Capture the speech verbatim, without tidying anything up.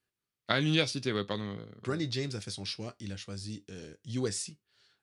À l'université, ouais, pardon. Bronny James a fait son choix. Il a choisi euh, U S C.